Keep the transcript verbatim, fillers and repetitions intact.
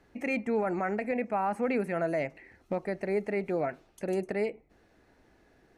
Three to one മണ്ടയ്ക്ക് വേണ്ടി password use ചെയ്യണം അല്ലേ? Okay three three to one three three